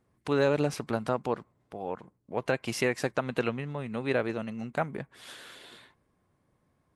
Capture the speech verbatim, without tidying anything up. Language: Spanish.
Pude haberla suplantado por, por otra que hiciera exactamente lo mismo y no hubiera habido ningún cambio.